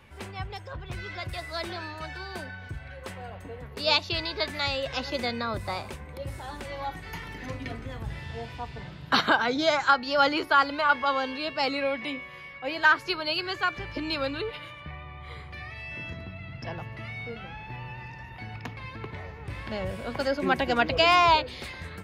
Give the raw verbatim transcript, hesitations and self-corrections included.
ये ऐसे नहीं करना है, ऐसे करना होता है। ये अब ये वाली साल में अब बन रही है पहली रोटी और ये लास्ट ही बनेगी मेरे हिसाब से, फिर नहीं बन रही। चलो उसको देखो, मटके मटके